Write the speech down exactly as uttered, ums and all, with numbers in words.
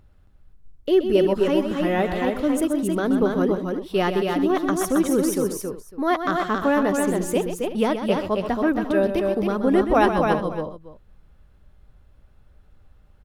এই ব্যৱসায়িক ভাড়াৰ ঠাইখন যে কিমান বহল সেয়া দেখি মই আচৰিত হৈছোঁ। মই আশা কৰা নাছিলোঁ যে ইয়াত এসপ্তাহৰ ভিতৰতে সোমাবলৈ পৰা হ'ব।